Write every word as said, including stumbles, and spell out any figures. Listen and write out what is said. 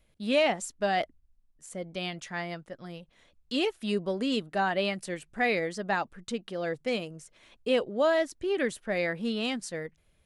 Yes, but, said Dan triumphantly, if you believe God answers prayers about particular things, it was Peter's prayer he answered.